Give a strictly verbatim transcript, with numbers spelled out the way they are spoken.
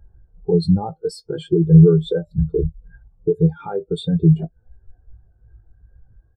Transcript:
was not especially diverse ethnically, with a high percentage